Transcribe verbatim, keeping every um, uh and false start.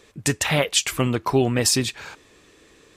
detached from the core message.